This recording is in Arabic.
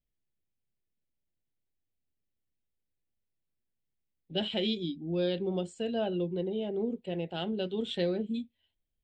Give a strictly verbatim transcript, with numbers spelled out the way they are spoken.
ده حقيقي، والممثلة اللبنانية نور كانت عاملة دور شواهي